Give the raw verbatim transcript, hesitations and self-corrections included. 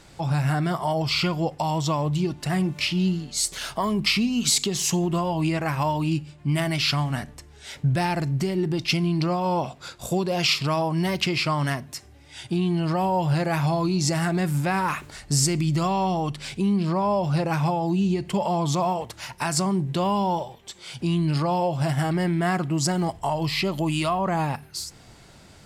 آه همه عاشق و آزادی و تن کیست؟ آن کیست که سودای رهایی ننشاند؟ بر دل به چنین راه خودش را نکشاند. این راه رهایی ز همه وهم ز بیداد، این راه رهایی تو آزاد از آن داد. این راه همه مرد و زن و عاشق و یار است،